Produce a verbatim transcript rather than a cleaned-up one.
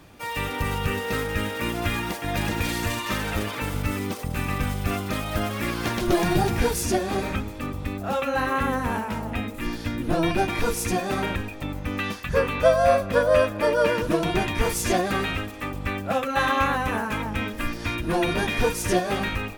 Roller coaster of life, roller coaster, ooh, ooh, ooh, ooh. Roller coaster of life, roller coaster.